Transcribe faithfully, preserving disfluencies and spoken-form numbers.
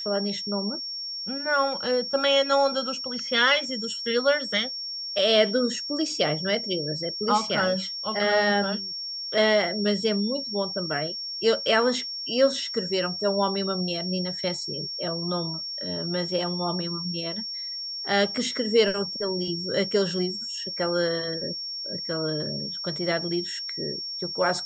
falar neste nome? Não, eh, também é na onda dos policiais e dos thrillers, é? É dos policiais, não é thrillers, é Ok, policiais. ok, ok. Ahm, ah, mas é muito bom também. Eu- elas, eles escreveram que é um homem e uma mulher, Nina Fessi é o nome, ah, mas é um homem e uma mulher, ah, que escreveram aquele livro, aqueles livros, aquela, aquela quantidade de livros que, que eu quase